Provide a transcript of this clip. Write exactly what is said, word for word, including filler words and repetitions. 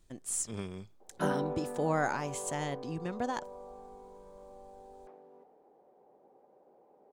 Mm-hmm. Um, before I said, you remember that